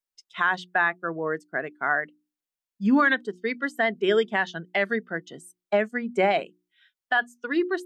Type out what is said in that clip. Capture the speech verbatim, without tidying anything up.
cashback rewards credit card. You earn up to three percent daily cash on every purchase, every day. That's three percent